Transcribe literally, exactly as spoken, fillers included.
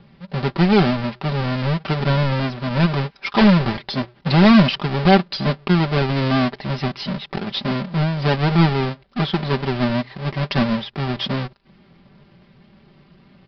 Доповіли відповідальної програми nazwanego Szkolne Barki. Działalność Szkoły Barki odpowiadała na aktywizacji społecznej i zawodowej osób zagrożonych wykluczeniem społecznym.